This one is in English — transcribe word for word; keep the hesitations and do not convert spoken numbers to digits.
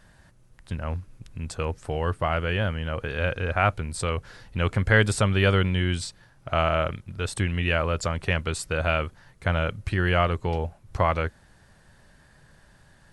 you know, until four or five a.m. You know, it, it happens. So, you know, compared to some of the other news, uh, the student media outlets on campus that have kind of periodical product.